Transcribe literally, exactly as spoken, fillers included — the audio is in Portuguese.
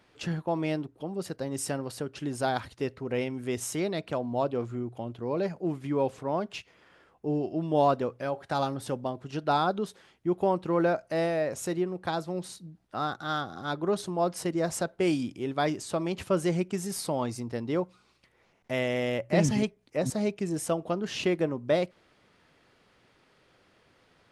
Te recomendo, como você está iniciando, você utilizar a arquitetura M V C, né, que é o Model View Controller. O View é o front, o, o Model é o que está lá no seu banco de dados, e o Controller é, seria, no caso, um, a, a, a grosso modo, seria essa A P I. Ele vai somente fazer requisições, entendeu? É, essa, re, essa requisição, quando chega no back,